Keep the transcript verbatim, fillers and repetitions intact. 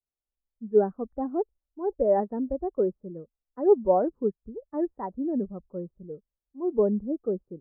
যোৱা সপ্তাহত মই পেৰাজাম্প এটা কৰিছিলোঁ আৰু বৰ ফূৰ্তি আৰু স্বাধীন অনুভৱ কৰিছিলোঁ। মোৰ বন্ধুৱে কৈছিল